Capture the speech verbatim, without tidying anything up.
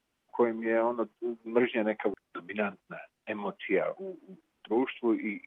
kojim je ono mržnja neka dominantna emocija u društvu i